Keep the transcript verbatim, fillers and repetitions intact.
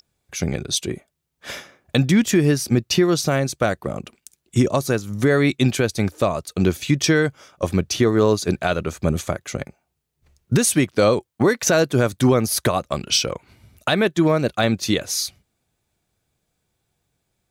industry. And due to his material science background, he also has very interesting thoughts on the future of materials in additive manufacturing. This week, though, we're excited to have Duan Scott on the show. I met Duan at I M T S.